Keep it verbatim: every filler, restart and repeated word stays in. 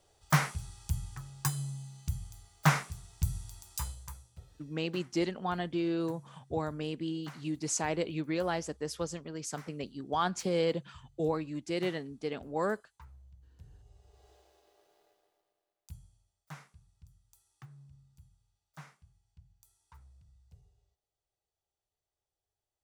Maybe didn't want to do, or maybe you decided, you realized that this wasn't really something that you wanted, or you did it and it didn't work.